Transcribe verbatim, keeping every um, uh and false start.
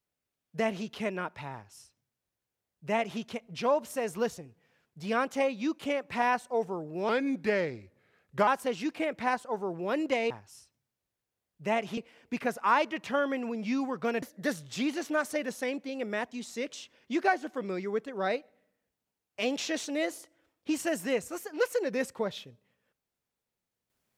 that he cannot pass. That he can't. Job says, listen, Deontay, you can't pass over one day. God says you can't pass over one day. That he, because I determined when you were going to. Does Jesus not say the same thing in Matthew six? You guys are familiar with it, right? Anxiousness. He says this. Listen, listen to this question.